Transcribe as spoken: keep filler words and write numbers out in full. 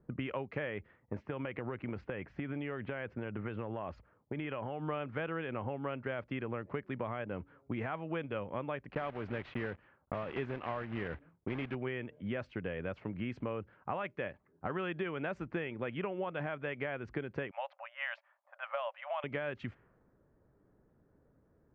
to be okay and still making rookie mistakes. See the New York Giants in their divisional loss. We need a home run veteran and a home run draftee to learn quickly behind them. We have a window. Unlike the Cowboys next year, uh, isn't our year. We need to win yesterday. That's from Geese Mode. I like that. I really do. And that's the thing. Like, you don't want to have that guy that's going to take multiple years to develop. You want a guy that you